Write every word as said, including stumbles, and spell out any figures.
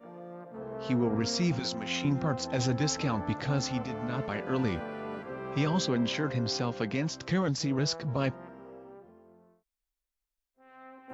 He will receive his machine parts as a discount because he did not buy early. He also insured himself against currency risk by